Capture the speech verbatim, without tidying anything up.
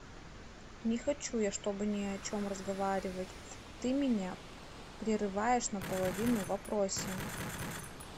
Не хочу я, чтобы ни о чем разговаривать. Ты меня прерываешь наполовину в вопросе.